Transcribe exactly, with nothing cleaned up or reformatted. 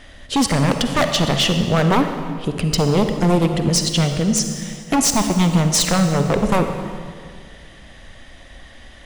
"She's gone out to fetch it, I shouldn't wonder," he continued, alluding to Missus Jenkins, and sniffing again strongly, but without